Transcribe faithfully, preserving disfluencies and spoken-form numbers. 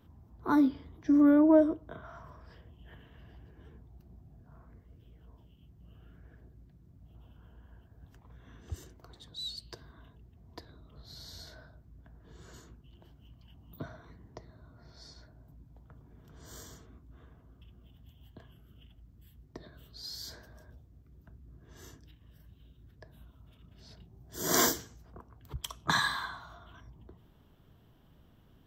I drew it. Just this and this. This.